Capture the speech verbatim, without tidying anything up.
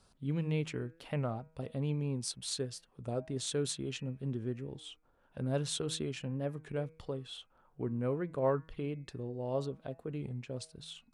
Human nature cannot by any means subsist without the association of individuals, and that association never could have place were no regard paid to the laws of equity and justice.